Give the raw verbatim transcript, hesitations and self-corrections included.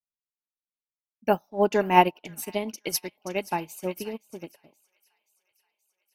The whole dramatic incident is recorded by Silvio Pellico.